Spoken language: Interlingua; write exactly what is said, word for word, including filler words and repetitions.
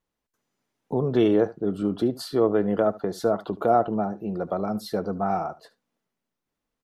Un die le judicio venira pesar tu karma in le balantia de Maat.